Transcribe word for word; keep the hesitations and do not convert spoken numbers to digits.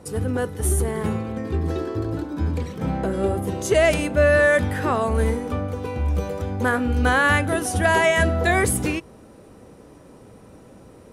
Nothing but the sound of the jaybird calling. My mind grows dry and thirsty.